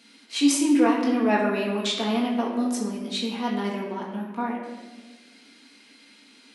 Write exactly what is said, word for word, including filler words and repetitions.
She seemed wrapped in a reverie in which Diana felt lonesomely that she had neither lot nor part.